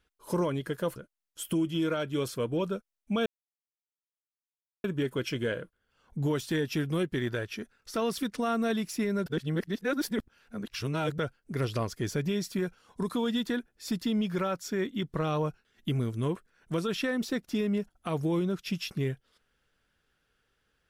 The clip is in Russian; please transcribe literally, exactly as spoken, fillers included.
Хроника кафе. В студии «Радио Свобода» Майрбек Вачигаев. Гостьей очередной передачи стала Светлана Алексеевна Шунагда, гражданское содействие, руководитель сети «Миграция и право». И мы вновь возвращаемся к теме о войнах в Чечне.